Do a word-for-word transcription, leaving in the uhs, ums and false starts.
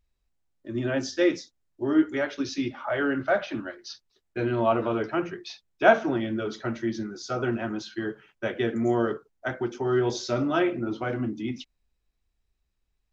In the United States, we're, we actually see higher infection rates than in a lot of other countries. Definitely in those countries in the southern hemisphere that get more equatorial sunlight and those vitamin D